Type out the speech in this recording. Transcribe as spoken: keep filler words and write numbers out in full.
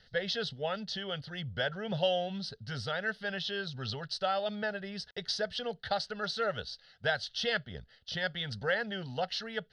Spacious one, two, and three bedroom homes, designer finishes, resort-style amenities, exceptional customer service. That's Champion. Champion's brand new luxury